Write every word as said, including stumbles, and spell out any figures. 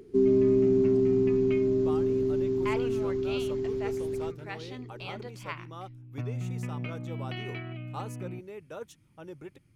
Adding more gain affects the compression and attack. વિદેશી સામ્રાજ્યવાદીઓ ખાસ કરીને ડચ અને બ્રિટિશ